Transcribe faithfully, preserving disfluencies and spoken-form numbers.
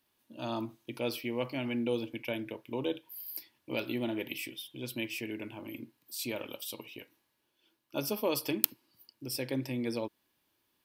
um, because if you're working on Windows and if you're trying to upload it, well, you're going to get issues. Just make sure you don't have any C R L Fs over here. That's the first thing. The second thing is all